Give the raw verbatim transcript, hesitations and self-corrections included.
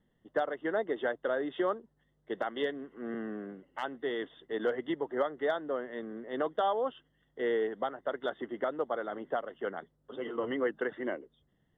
Está regional, que ya es tradición, que también mmm, antes eh, los equipos que van quedando en, en octavos eh, van a estar clasificando para la amistad regional. O sea que el domingo hay tres finales.